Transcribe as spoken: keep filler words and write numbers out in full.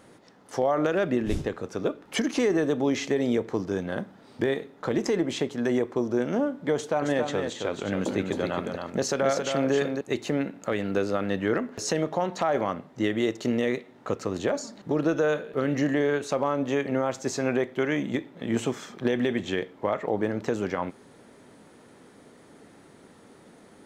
fuarlara birlikte katılıp Türkiye'de de bu işlerin yapıldığını ve kaliteli bir şekilde yapıldığını göstermeye, göstermeye çalışacağız, çalışacağız önümüzdeki, önümüzdeki dönemde. dönemde. Mesela, Mesela şimdi, şimdi Ekim ayında zannediyorum Semicon Tayvan diye bir etkinliğe katılacağız. Burada da öncülüğü Sabancı Üniversitesi'nin rektörü Yusuf Leblebici var. O benim tez hocam.